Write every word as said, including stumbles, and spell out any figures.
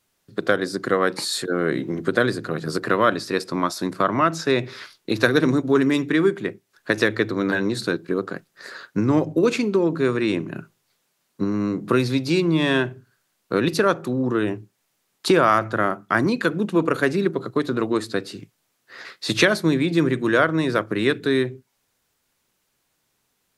пытались закрывать, э, не пытались закрывать, а закрывали средства массовой информации и так далее, мы более-менее привыкли, хотя к этому, наверное, не стоит привыкать. Но очень долгое время м, произведения э, литературы, театра, они как будто бы проходили по какой-то другой статье. Сейчас мы видим регулярные запреты